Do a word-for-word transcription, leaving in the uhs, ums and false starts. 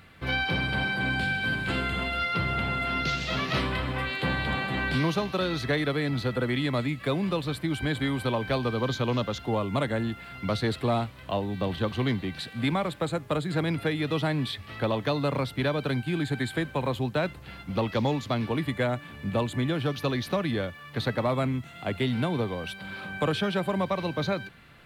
Nosaltres gairebé ens atreviríem a dir que un dels estius més vius de l'alcalde de Barcelona, Pasqual Maragall, va ser, esclar, el dels Jocs Olímpics. Dimarts passat precisament feia dos anys que l'alcalde respirava tranquil i satisfet pel resultat del que molts van qualificar dels millors Jocs de la història, que s'acabaven aquell nou d'agost. Però això ja forma part del passat.